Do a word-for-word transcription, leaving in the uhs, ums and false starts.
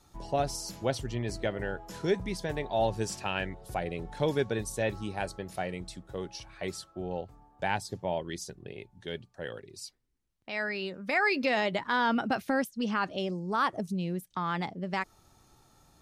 Plus, West Virginia's governor could be spending all of his time fighting COVID, but instead he has been fighting to coach high school basketball recently. Good priorities. Very, very good. Um, but first, we have a lot of news on the vaccine.